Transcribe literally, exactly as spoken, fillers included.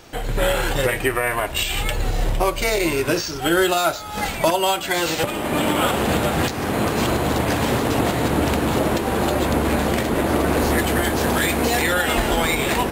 Thank you very much. Okay, this is the very last. All non-transit. Your transit rate, you're an employee.